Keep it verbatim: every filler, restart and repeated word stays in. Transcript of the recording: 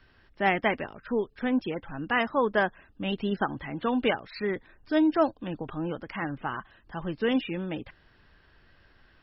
在代表处春节团拜后的媒体访谈中表示，尊重美国朋友的看法，他会遵循美